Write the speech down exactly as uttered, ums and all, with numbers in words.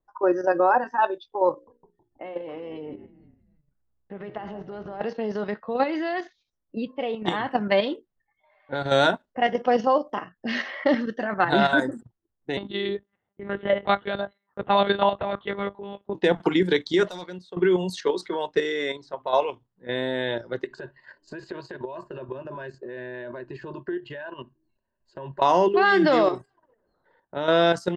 coisas agora, sabe? Tipo, é, aproveitar essas duas horas para resolver coisas e treinar Sim. também, Aham. para depois voltar pro trabalho. Ah, entendi. E você, bacana. Eu tava vendo, eu tava aqui agora com o tempo livre aqui, eu tava vendo sobre uns shows que vão ter em São Paulo. É, vai ter que ser, não sei se você gosta da banda, mas é, vai ter show do Pearl Jam, São Paulo e Quando? Rio. Ah, se eu